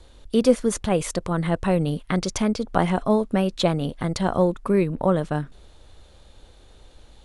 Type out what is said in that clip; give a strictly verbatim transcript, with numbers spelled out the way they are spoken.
Edith was placed upon her pony and attended by her old maid Jenny and her old groom Oliver.